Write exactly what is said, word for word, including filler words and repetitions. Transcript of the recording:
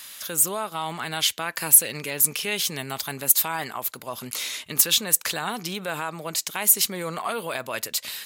Tresorraum einer Sparkasse in Gelsenkirchen in Nordrhein-Westfalen aufgebrochen. Inzwischen ist klar, Diebe haben rund dreißig Millionen Euro erbeutet.